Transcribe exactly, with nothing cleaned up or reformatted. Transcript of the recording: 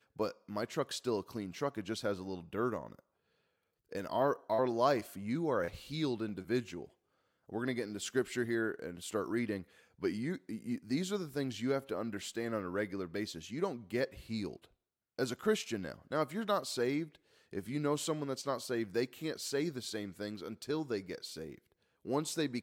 But my truck's still a clean truck. It just has a little dirt on it. In our, our life, you are a healed individual. We're going to get into scripture here and start reading, but you, you these are the things you have to understand on a regular basis. You don't get healed as a Christian now. Now, if you're not saved, if you know someone that's not saved, they can't say the same things until they get saved. Once they become